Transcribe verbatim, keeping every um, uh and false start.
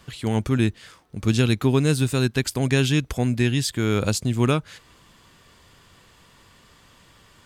qui ont un peu les, on peut dire les coronesses de faire des textes engagés, de prendre des risques à ce niveau-là.